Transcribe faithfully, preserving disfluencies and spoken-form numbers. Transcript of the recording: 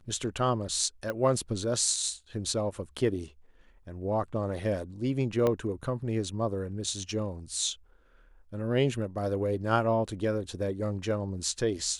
Mister Thomas at once possessed himself of Kitty and walked on ahead, leaving Joe to accompany his mother and Missus Jones. An arrangement, by the way, not altogether to that young gentleman's taste.